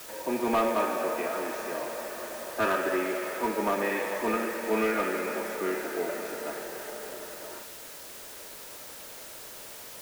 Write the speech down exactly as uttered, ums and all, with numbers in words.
헌금함 마주보게 하였으며 사람들이 헌금함에 돈을, 돈을 넣는 모습을 보고